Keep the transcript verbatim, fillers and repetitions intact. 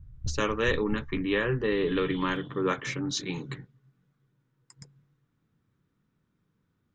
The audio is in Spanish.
Más tarde una filial de Lorimar Productions inc.